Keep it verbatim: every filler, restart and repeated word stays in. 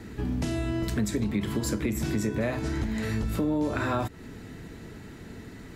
It's really beautiful, so please visit there for our